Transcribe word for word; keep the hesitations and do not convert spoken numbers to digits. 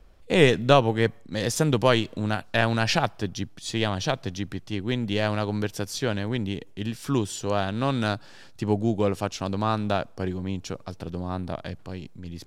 E dopo che, essendo poi una, è una chat, si chiama chat G P T, quindi è una conversazione, quindi il flusso è non tipo Google, faccio una domanda, poi ricomincio, altra domanda e poi mi rispondo.